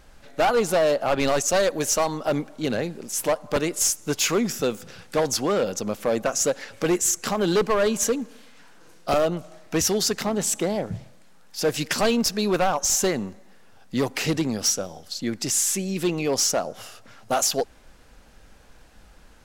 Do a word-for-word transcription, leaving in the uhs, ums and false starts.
That is a, I mean, I say it with some, um, you know, it's like, but it's the truth of God's word, I'm afraid. That's a, but it's kind of liberating, um, but it's also kind of scary. So if you claim to be without sin, you're kidding yourselves. You're deceiving yourself. That's what